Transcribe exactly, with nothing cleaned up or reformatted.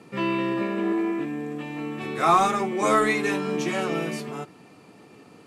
got a worried and jealous mind.